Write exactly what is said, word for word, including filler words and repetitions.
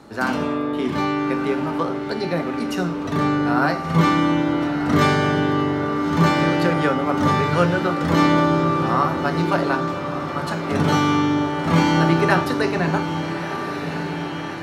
thời gian thì cái tiếng nó vỡ. Tất nhiên cái này còn ít chơi. Đấy. Nếu chơi nhiều nó còn ổn định hơn nữa thôi. Đó, và như vậy là nó chắc tiếng. Tại vì cái đàn trước đây cái này nó